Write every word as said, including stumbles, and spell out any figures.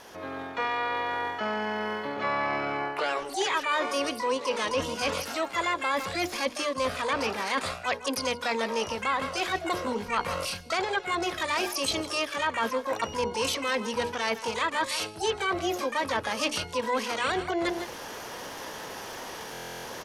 ये आवाज डेविड बोई के गाने की है जो कलाबाज क्रिस हेडफील्ड ने खला में गाया और इंटरनेट पर लगने के बाद बेहद मकबूल हुआ। बैनुल-अक़वामी खलाई स्टेशन के खलाबाजों को अपने बेशुमार दीगर फराइज के अलावा ये काम भी सौंपा जाता है कि वो हैरान कुन